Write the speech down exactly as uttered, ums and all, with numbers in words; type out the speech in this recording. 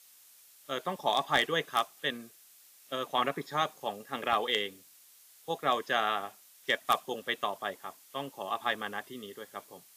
เออต้องขออภัยด้วยครับเป็นเออความรับผิดชอบของทางเราเองพวกเราจะเก็บปรับปรุงไปต่อไปครับต้องขออภัยมาณที่นี้ด้วยครับผม